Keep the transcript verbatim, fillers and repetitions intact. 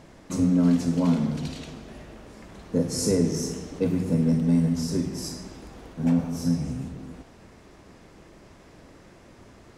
nineteen ninety-one that says everything that man in suits are not saying.